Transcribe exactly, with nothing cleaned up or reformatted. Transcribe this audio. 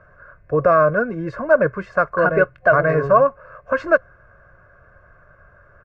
보다는 이 성남에프씨 사건에 관해서 훨씬 더